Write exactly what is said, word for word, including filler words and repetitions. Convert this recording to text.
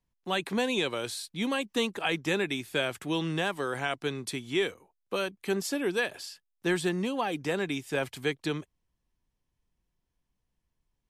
Like many of us, you might think identity theft will never happen to you. But consider this. There's a new identity theft victim